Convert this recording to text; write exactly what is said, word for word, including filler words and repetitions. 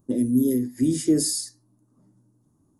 a mere vicious